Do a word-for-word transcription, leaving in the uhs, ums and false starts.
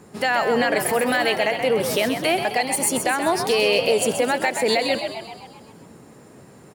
Una reforma de carácter urgente. Acá necesitamos que el sistema carcelario